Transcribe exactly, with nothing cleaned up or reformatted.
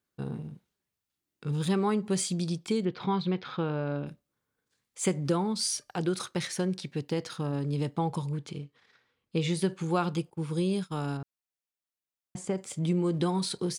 heu, vraiment une possibilité de transmettre, heu, cette danse à d'autres personnes qui peut-être, heu, n'y avaient pas encore goûté et juste de pouvoir découvrir, heu, facette du mot danse aussi.